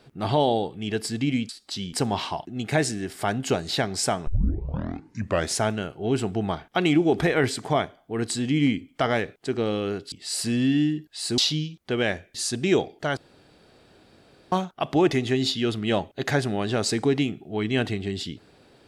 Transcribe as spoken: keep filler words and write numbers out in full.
然后你的殖利率几这么好，你开始反转向上了，一百三十了，我为什么不买啊？你如果配二十块，我的殖利率大概这个十、十七，对不对？十六，大概啊啊，不会填全息有什么用？哎，开什么玩笑？谁规定我一定要填全息？